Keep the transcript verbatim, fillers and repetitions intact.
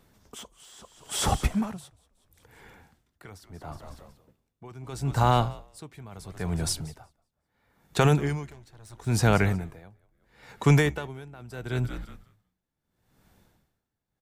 소, 소, 소피 마르소. 그렇습니다. 모든 것은 다 소피 마르소 때문이었습니다. 저는 의무경찰에서 군생활을 했는데요. 군대에 있다 보면 남자들은